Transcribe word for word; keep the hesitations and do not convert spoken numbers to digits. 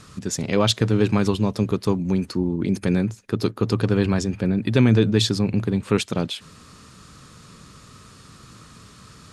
Então, assim, eu acho que cada vez mais eles notam que eu estou muito independente, que eu estou que eu estou cada vez mais independente e também de- deixas um, um bocadinho frustrados.